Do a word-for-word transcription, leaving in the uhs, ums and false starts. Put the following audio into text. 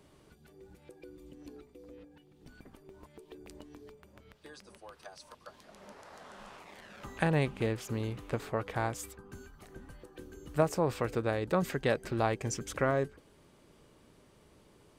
Here's the forecast for Krakow. And it gives me the forecast. That's all for today. Don't forget to like and subscribe.